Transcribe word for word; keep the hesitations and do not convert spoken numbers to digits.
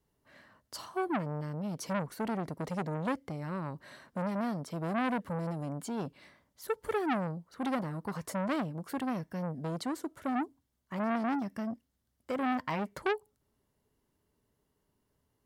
처음 만남에 제 목소리를 듣고 되게 놀랬대요. 왜냐면 제 외모를 보면 왠지 소프라노 소리가 나올 것 같은데 목소리가 약간 메조 소프라노? 아니면은 약간 때로는 알토?